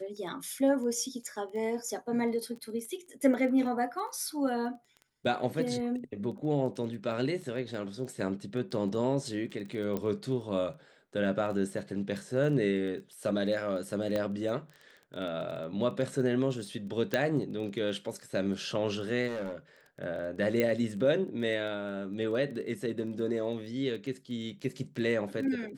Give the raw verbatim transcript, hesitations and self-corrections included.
il y a un fleuve aussi qui traverse, il y a pas mal de trucs touristiques. T tu venir en vacances ou heu, Bah, en fait, j'en ai beaucoup entendu parler. C'est vrai que j'ai l'impression que c'est un petit peu tendance. J'ai eu quelques retours, heu, de la part de certaines personnes et ça m'a l'air, heu, ça m'a l'air bien. Heu, moi, personnellement, je suis de Bretagne, donc heu, je pense que ça me changerait, heu heu, d'aller à Lisbonne, mais heu, mais ouais, d essaye de me donner envie. Heu, qu'est-ce qui qu'est-ce qui te plaît, en fait, heu, Mmh.